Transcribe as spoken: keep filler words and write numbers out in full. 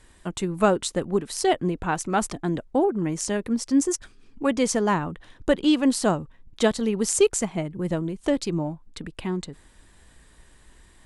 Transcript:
Two votes that would have certainly passed muster under ordinary circumstances were disallowed, but even so, Jutterly was six ahead with only thirty more to be counted.